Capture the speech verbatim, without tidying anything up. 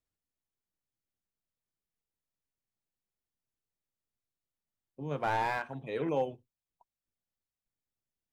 Đúng rồi bà, không hiểu luôn.